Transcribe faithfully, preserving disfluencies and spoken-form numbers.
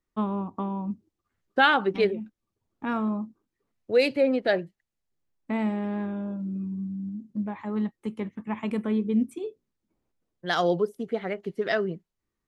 اه اه صعب كده. ايوه اه وايه تاني طيب؟ أم... بحاول افتكر فكرة حاجة. طيب انتي؟ لا هو بصي في حاجات كتير قوي.